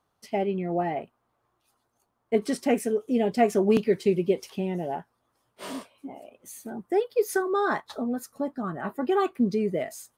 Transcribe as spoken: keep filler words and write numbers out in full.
heading your way. It just takes a, you know, it takes a week or two to get to Canada. Okay, so thank you so much. Oh, let's click on it. I forget I can do this.